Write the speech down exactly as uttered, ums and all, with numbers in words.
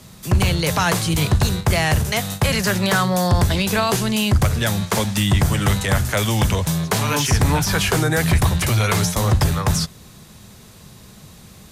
nelle pagine interne e ritorniamo ai microfoni. Parliamo un po' di quello che è accaduto. Non si, non si accende neanche il computer questa mattina, non so.